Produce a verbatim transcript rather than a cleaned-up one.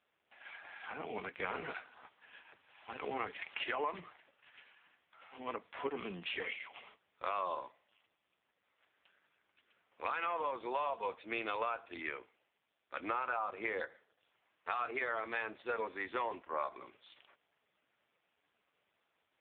I don't want a gun. I don't want to kill him. I want to put him in jail. Oh. Well, I know those law books mean a lot to you, but not out here. Out here, a man settles his own problems.